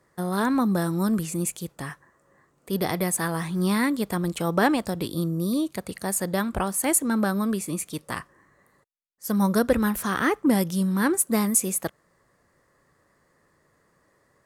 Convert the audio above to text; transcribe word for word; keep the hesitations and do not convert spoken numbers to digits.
dalam membangun bisnis kita. Tidak ada salahnya kita mencoba metode ini ketika sedang proses membangun bisnis kita. Semoga bermanfaat bagi moms dan sister.